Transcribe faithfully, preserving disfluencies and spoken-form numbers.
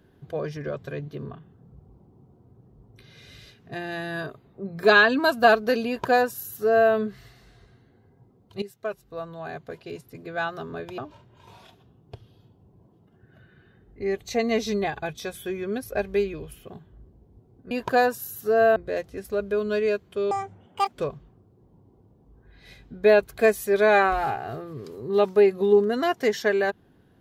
požiūrio atradimą. Galimas dar dalykas, jis pats planuoja pakeisti gyvenamą vietą. Ir čia nežinia, ar čia su jumis, ar be jūsų. Dalykas, bet jis labiau norėtų kartu. Bet kas yra labai glumina, tai šalia